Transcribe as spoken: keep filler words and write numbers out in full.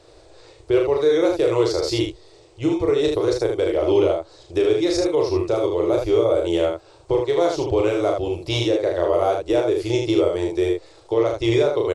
Pero por desgracia no es así, y un proyecto de esta envergadura debería ser consultado con la ciudadanía porque va a suponer la puntilla que acabará ya definitivamente con la actividad comercial